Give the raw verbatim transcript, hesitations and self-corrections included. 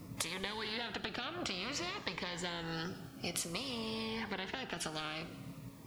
Do you know what you have to become to use that? Because, um, it's me, but I feel like that's a lie.